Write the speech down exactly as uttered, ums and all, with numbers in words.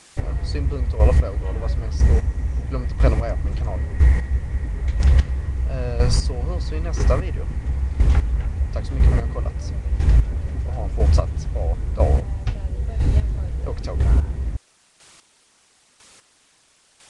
synpunkter eller frågor eller vad som helst, så glöm inte att prenumerera på min kanal. Så hörs vi i nästa video. Tack så mycket för att ni har kollat. Och ha en fortsatt bra dag. Åk tåg.